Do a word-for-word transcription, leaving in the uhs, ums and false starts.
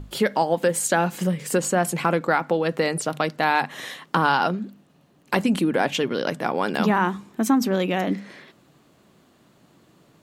all this stuff, like success and how to grapple with it and stuff like that. Um, I think you would actually really like that one, though. Yeah, that sounds really good.